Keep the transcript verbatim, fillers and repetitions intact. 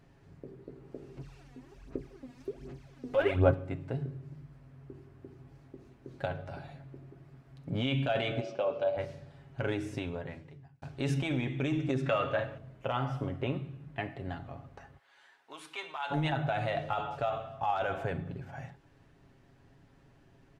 परिवर्तित करता है। ये कार्य किसका होता है? रिसीवर एंटीना का। इसके विपरीत किसका होता है? ट्रांसमिटिंग एंटीना का होता है। उसके बाद में आता है आपका आरएफ एम्पलीफायर।